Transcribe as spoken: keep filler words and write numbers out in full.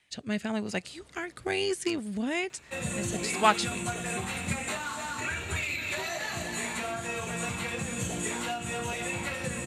My family was like, you are crazy. What? I said, just watch me.